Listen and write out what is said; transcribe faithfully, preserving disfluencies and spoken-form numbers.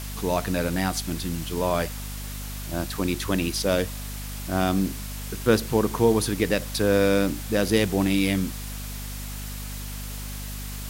like in that announcement in July uh, twenty twenty. So um, the first port of call was to get that uh, those airborne E M